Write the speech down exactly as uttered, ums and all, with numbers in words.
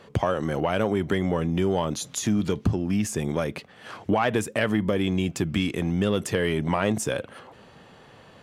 department? Why don't we bring more nuance to the policing? Like, why does everybody need to be in military mindset?